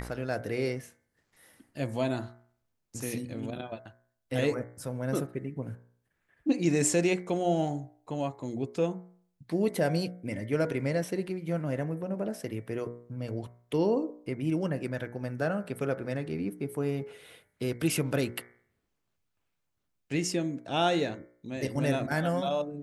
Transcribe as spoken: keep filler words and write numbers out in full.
salió la tres. Es buena. Sí, es Sí, buena, buena. es Ahí- bue- son buenas esas películas. ¿Y de series cómo, cómo vas con gusto? Pucha, a mí, mira, yo la primera serie que vi, yo no era muy bueno para la serie, pero me gustó, eh, vi una que me recomendaron, que fue la primera que vi, que fue eh, Prison Break, Prison. Ah, ya. Me, de un me la, me han hermano, hablado